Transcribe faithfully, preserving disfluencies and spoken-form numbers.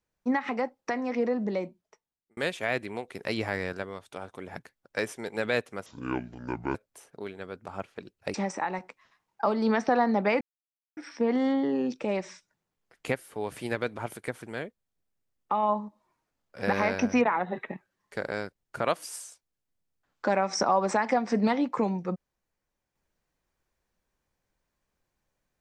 هنا حاجات تانية غير البلاد. ماشي عادي، ممكن اي حاجه، لعبه مفتوحه لكل حاجه. اسم نبات مثلا. يلا نبات. قول نبات بحرف ال اي. هسألك، قول لي مثلا نبات في الكاف. كاف؟ هو في نبات بحرف الكاف في دماغي؟ اه، ده حاجات آه... كتير على فكرة. ك... آه... كرفس. كرفس، اه، بس انا كان في دماغي كرومب.